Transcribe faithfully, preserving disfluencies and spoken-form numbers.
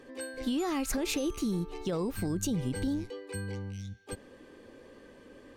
鱼儿从水底游浮进于冰。